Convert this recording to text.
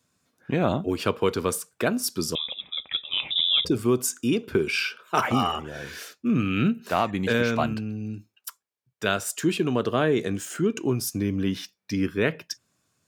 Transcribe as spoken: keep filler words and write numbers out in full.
Ja. Oh, ich habe heute was ganz Besonderes. Heute wird's episch. Haha. Hm. Da bin ich ähm, gespannt. Das Türchen Nummer drei entführt uns nämlich direkt